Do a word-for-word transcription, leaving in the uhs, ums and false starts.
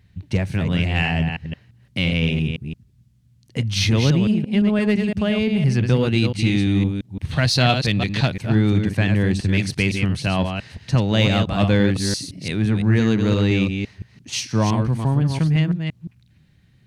definitely had a agility in the way that he played, his ability to press up and to cut through defenders, to make space for himself, to lay up others. It was a really, really strong performance from him.